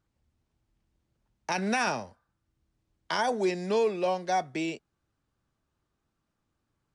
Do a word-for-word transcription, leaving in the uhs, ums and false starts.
And now, I will no longer be